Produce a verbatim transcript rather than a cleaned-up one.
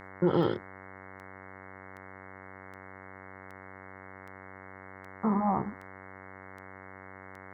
嗯嗯。哦。